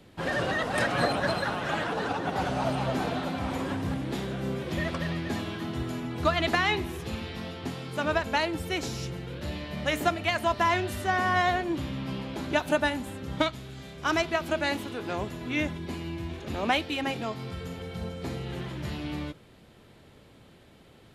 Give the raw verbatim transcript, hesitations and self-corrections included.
Got any bounce? Some a bit bounce-ish. Play something gets all bouncing. You up for a bounce? I might be up for a bounce, I don't know. You? I don't know, might be, I might not.